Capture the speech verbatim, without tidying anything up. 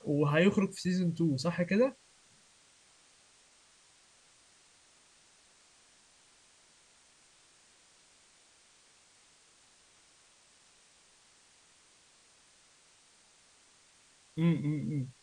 وهيخرج في سيزون اتنين، صح كده؟ امم